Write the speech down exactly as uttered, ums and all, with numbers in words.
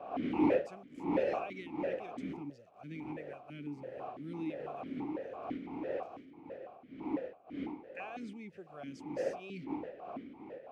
to, I get, I get two thumbs up. I think, I think that, that is really, really, as we progress, we see